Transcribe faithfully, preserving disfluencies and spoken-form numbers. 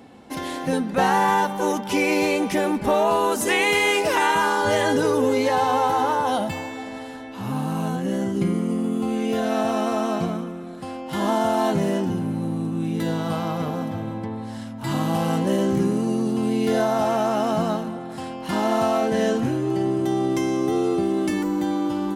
The baffled king composing hallelujah, hallelujah, hallelujah, hallelujah, hallelujah.